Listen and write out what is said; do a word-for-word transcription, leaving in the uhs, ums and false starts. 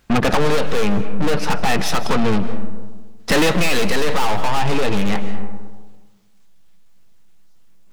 มันก็ต้องเลือกตัวเองเลือกสักใดสักคนหนึ่งจะเลือกแม่หรือจะเลือกเราเขาให้เลือกอย่างเงี้ย